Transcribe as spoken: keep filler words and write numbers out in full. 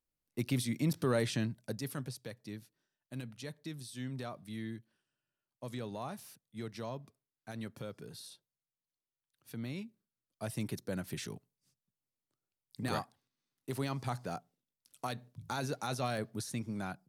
It gives you inspiration, a different perspective, an objective, zoomed out view of your life, your job, and your purpose. For me, I think it's beneficial. Now, right. if we unpack that, I as as I was thinking that